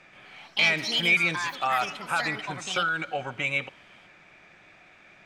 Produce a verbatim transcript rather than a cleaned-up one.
and, and Canadians uh, having concern over being able